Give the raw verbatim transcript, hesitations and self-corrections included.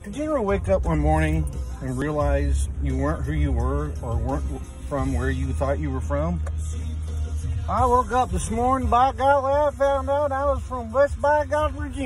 Did you ever wake up one morning and realize you weren't who you were or weren't from where you thought you were from? I woke up this morning, by golly, I found out I was from West by God, Virginia.